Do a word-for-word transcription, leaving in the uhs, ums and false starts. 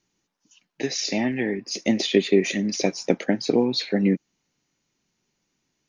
The Standards Institution sets the principles for new